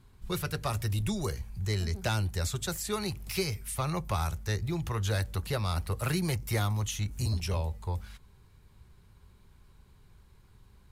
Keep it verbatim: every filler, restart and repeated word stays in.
Voi fate parte di due delle tante associazioni che fanno parte di un progetto chiamato Rimettiamoci in Gioco.